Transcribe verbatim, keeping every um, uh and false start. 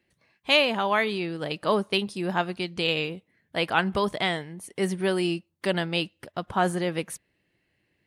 hey, how are you? Like, oh, thank you. Have a good day. Like on both ends is really going to make a positive experience.